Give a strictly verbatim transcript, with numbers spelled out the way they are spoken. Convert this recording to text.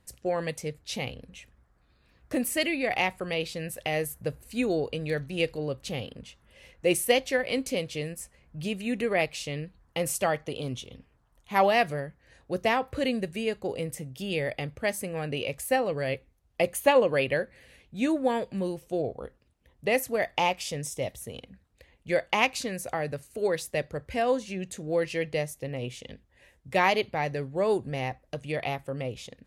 transformative change. Consider your affirmations as the fuel in your vehicle of change. They set your intentions, give you direction, and start the engine. However, without putting the vehicle into gear and pressing on the accelerate, accelerator, you won't move forward. That's where action steps in. Your actions are the force that propels you towards your destination, guided by the roadmap of your affirmation.